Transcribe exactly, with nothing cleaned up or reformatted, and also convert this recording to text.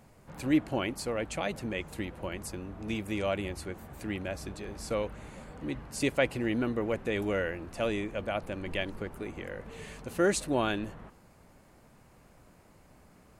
three points, or I tried to make three points and leave the audience with three messages. So let me see if I can remember what they were and tell you about them again quickly here. The first one